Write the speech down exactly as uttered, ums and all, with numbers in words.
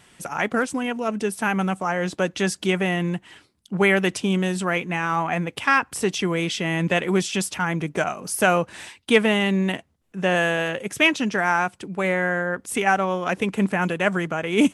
I personally have loved his time on the Flyers, but just given where the team is right now and the cap situation, that it was just time to go. So given the expansion draft where Seattle, I think, confounded everybody